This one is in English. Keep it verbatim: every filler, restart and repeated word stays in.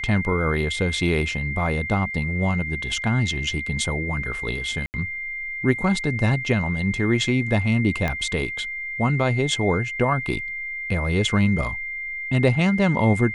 temporary association by adopting one of the disguises he can so wonderfully assume, requested that gentleman to receive the handicap stakes won by his horse Darky, alias Rainbow, and to hand them over